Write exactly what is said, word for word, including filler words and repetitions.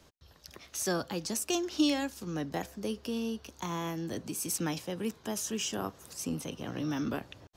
So I just came here for my birthday cake, and this is my favorite pastry shop since I can remember.